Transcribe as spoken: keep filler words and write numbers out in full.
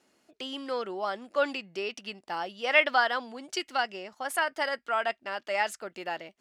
ಟೀಮ್ನೋರು ಅನ್ಕೊಂಡಿದ್ ಡೇಟ್‌ಗಿಂತ ಎರಡ್ ವಾರ ಮುಂಚಿತ್ವಾಗೇ ಹೊಸ ಥರದ್ ಪ್ರಾಡಕ್ಟ್‌ನ ತಯಾರ್ಸ್‌ಕೊಟ್ಟಿದಾರೆ.